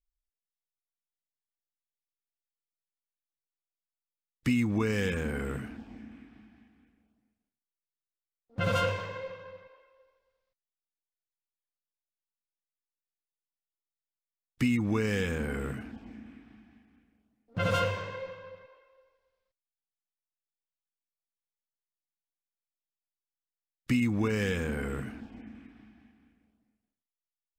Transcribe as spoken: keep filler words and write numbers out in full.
Beware. Beware. Beware.